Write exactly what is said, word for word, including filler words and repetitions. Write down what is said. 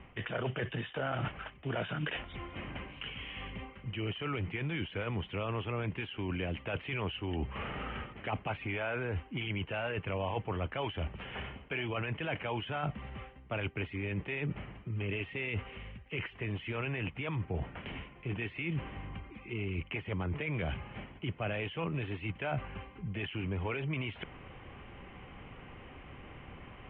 Declaro petrista pura sangre. Yo eso lo entiendo y usted ha demostrado no solamente su lealtad, sino su capacidad ilimitada de trabajo por la causa. Pero igualmente la causa para el presidente merece extensión en el tiempo, es decir, eh, que se mantenga. Y para eso necesita de sus mejores ministros.